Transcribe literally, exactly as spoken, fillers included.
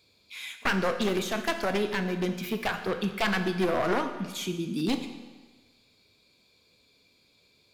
quando i ricercatori hanno identificato il cannabidiolo, il C B D,